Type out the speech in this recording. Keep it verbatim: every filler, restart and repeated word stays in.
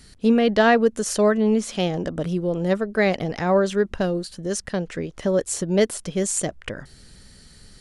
He may die with the sword in his hand, but he will never grant an hour's repose to this country till it submits to his scepter.